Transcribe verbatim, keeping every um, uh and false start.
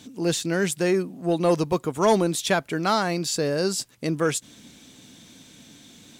listeners, they will know the book of Romans chapter nine says in verse